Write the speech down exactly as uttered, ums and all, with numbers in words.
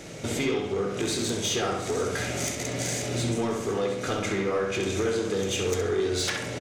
Field work, this isn't shop work. This is more for like country arches, residential areas.